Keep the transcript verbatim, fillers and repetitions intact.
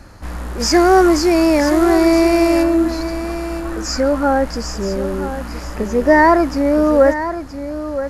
Geometry arranged. It's so hard to say, cause I gotta do what